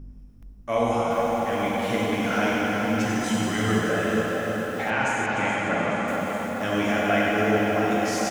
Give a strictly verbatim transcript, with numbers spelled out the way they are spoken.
Oh, and we came behind into this riverbed, past the campground, and we had like little bikes